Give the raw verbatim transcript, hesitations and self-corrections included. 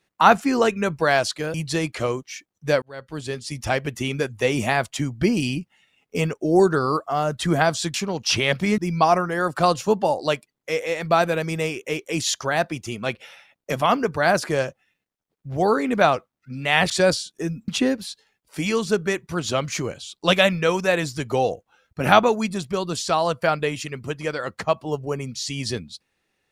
I feel like Nebraska needs a coach that represents the type of team that they have to be in order uh, to have sectional champion the modern era of college football. Like, and by that, I mean a, a, a scrappy team. Like, if I'm Nebraska, worrying about national chips feels a bit presumptuous. Like, I know that is the goal, but how about we just build a solid foundation and put together a couple of winning seasons?